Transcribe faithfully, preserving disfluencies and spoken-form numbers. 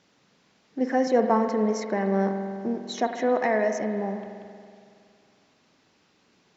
Because you're bound to miss grammar, structural errors and more.